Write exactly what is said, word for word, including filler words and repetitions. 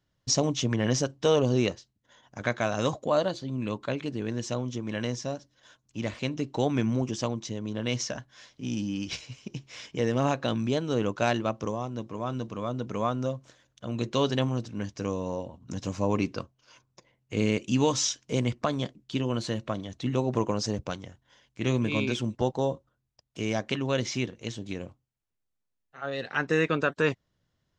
sándwich de milanesa todos los días. Acá cada dos cuadras hay un local que te vende sándwiches de milanesas y la gente come mucho sándwiches de milanesa y, y además va cambiando de local, va probando, probando, probando, probando, aunque todos tenemos nuestro, nuestro, nuestro favorito. Eh, y vos en España, quiero conocer España, estoy loco por conocer España. Quiero que me contés Y un poco eh, a qué lugares ir, eso quiero. a ver, antes de contarte